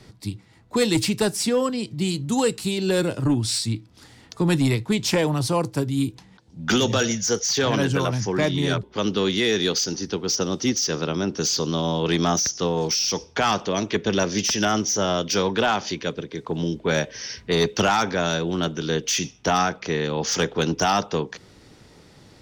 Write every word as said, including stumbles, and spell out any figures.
quelle citazioni di due killer russi. Come dire, qui c'è una sorta di globalizzazione della follia. Quando ieri ho sentito questa notizia veramente sono rimasto scioccato, anche per la vicinanza geografica, perché comunque eh, Praga è una delle città che ho frequentato,